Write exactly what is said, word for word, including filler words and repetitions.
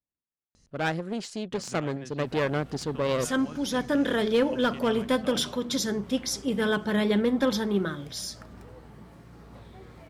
But I have received a summons and I dare not disobey it. S'han posat en relleu la qualitat dels cotxes antics i de l'aparellament dels animals.